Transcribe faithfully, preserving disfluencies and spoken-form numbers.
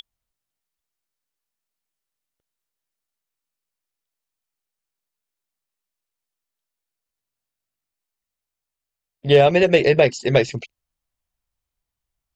Yeah, I mean, it, make, it makes it makes